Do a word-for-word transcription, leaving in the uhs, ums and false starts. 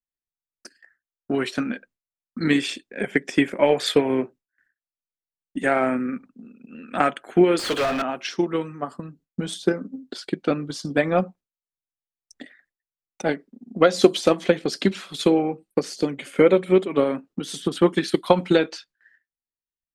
Wo ich dann mich effektiv auch so ja, 'n Art Kurs oder eine Art Schulung machen müsste. Das geht dann 'n bisschen länger. Da weißt du, ob's da vielleicht was gibt, so was dann gefördert wird, oder müsstest du's wirklich so komplett